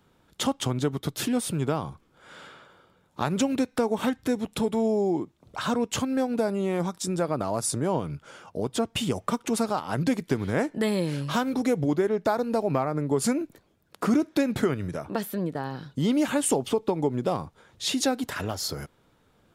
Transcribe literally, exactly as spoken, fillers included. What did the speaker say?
첫 전제부터 틀렸습니다. 안정됐다고 할 때부터도 하루 천 명 단위의 확진자가 나왔으면 어차피 역학조사가 안 되기 때문에 네. 한국의 모델을 따른다고 말하는 것은 그릇된 표현입니다. 맞습니다. 이미 할 수 없었던 겁니다. 시작이 달랐어요.